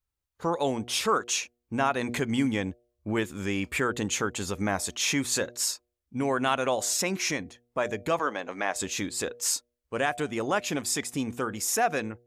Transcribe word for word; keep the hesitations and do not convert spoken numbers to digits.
her own church, not in communion with the Puritan churches of Massachusetts, nor not at all sanctioned by the government of Massachusetts. But after the election of sixteen thirty-seven,